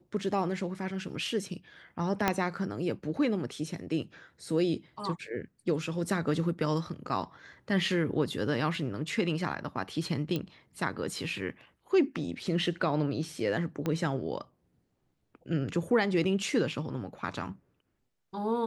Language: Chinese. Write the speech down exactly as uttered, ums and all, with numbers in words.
不知道那时候会发生什么事情，然后大家可能也不会那么提前订，所以就哦，是有时候价格就会标的很高。但是我觉得，要是你能确定下来的话，提前订价格其实会比平时高那么一些，但是不会像我，嗯，就忽然决定去的时候那么夸张。哦，